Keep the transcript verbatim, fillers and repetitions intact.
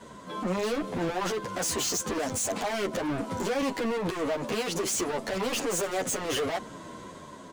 не может осуществляться. Поэтому я рекомендую вам прежде всего, конечно, заняться межевательным.